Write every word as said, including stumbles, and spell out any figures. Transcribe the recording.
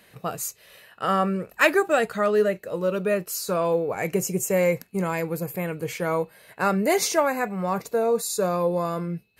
plus. Um, I grew up with iCarly, like, a little bit, so I guess you could say, you know, I was a fan of the show. Um, this show I haven't watched, though, so, um,